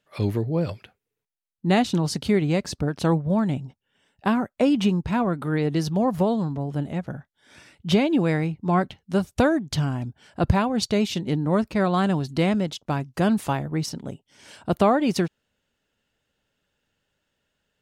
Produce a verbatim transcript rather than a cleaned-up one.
overwhelmed. National security experts are warning. Our aging power grid is more vulnerable than ever. January marked the third time a power station in North Carolina was damaged by gunfire recently. Authorities are